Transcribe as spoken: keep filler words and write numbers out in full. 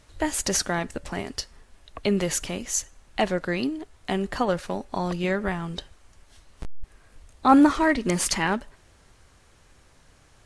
best describe the plant. In this case, evergreen and colorful all year round. On the Hardiness tab,